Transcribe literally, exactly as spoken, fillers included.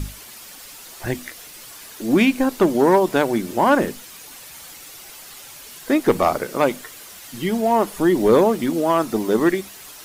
Like, we got the world that we wanted. Think about it. Like, you want free will? You want the liberty?